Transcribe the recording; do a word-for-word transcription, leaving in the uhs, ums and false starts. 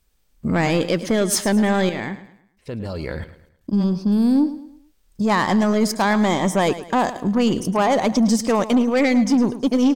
Right? It feels familiar. Familiar. Mm-hmm. Yeah, and the loose garment is like, uh, wait, what? I can just go anywhere and do anything?